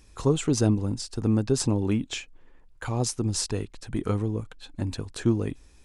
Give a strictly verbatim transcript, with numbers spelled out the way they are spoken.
close resemblance to the medicinal leech caused the mistake to be overlooked until too late.